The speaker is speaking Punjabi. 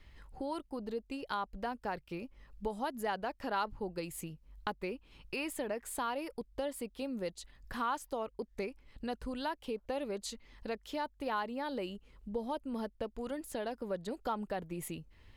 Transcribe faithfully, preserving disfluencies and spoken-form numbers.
ਹੋਰ ਕੁਦਰਤੀ ਆਪਦਾ ਕਰਕੇ ਬਹੁਤ ਜ਼ਿਆਦਾ ਖ਼ਰਾਬ ਹੋ ਗਈ ਸੀ ਅਤੇ ਇਹ ਸੜਕ ਸਾਰੇ ਉੱਤਰ ਸਿੱਕਮ ਵਿੱਚ ਖ਼ਾਸ ਤੌਰ ਉੱਤੇ ਨਥੂਲਾ ਖੇਤਰ ਵਿੱਚ ਰੱਖਿਆ ਤਿਆਰੀਆਂ ਲਈ ਬਹੁਤ ਮਹੱਤਵਪੂਰਨ ਸੜਕ ਵਜੋਂ ਕੰਮ ਕਰਦੀ ਸੀ।